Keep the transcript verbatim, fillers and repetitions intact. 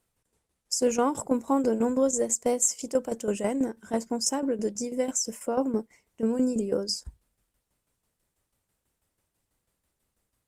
Ce genre comprend de nombreuses espèces phytopathogènes responsables de diverses formes de moniliose.